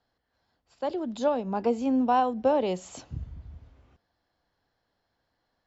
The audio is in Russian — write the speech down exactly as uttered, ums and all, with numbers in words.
салют джой магазин вайлдберрис